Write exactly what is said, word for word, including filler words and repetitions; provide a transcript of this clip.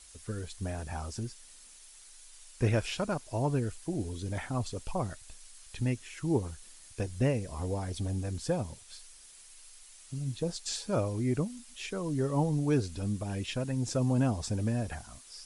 the first madhouses. They have shut up all their fools in a house apart, to make sure that they are wise men themselves. And just so, you don't show your own wisdom by shutting someone else in a madhouse.